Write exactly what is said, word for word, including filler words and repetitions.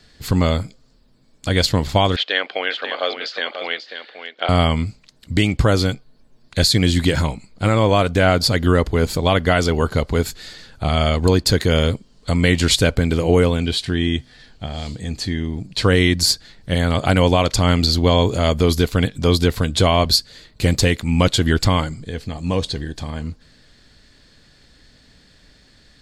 from a, I guess from a father standpoint, from a husband standpoint, um, being present as soon as you get home. I know a lot of dads I grew up with, a lot of guys I work up with, uh, really took a, a major step into the oil industry, um, into trades. And I know a lot of times as well, uh, those different, those different jobs can take much of your time, if not most of your time.